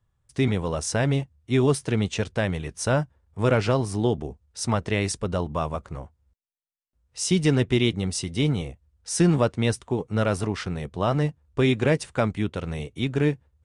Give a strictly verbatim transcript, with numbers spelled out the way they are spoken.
густыми волосами и острыми чертами лица, выражал злобу, смотря из-под лба в окно. Сидя на переднем сидении, сын в отместку на разрушенные планы поиграть в компьютерные игры